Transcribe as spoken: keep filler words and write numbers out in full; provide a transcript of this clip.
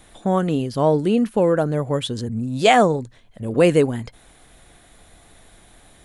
Pawnees all leaned forward on their horses and yelled, and away they went.